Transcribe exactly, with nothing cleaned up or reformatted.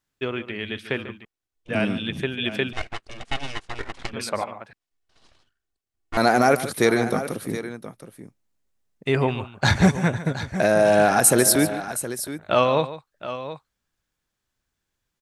للفيلم، يعني للفيلم لفيلم بصراحة. انا انا عارف الاختيارين اللي انت محتار فيهم. ايه هم؟ آه عسل اسود. عسل اسود اه اه